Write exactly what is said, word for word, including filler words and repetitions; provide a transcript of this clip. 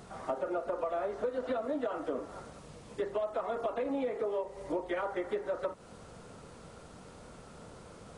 असर नसब बड़ा है, इस वजह से हम नहीं जानते हूँ, इस बात का हमें पता ही नहीं है कि वो वो क्या थे, किस नसब